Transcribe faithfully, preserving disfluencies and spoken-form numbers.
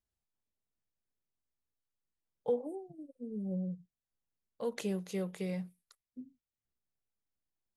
Oh. Okay okay okay.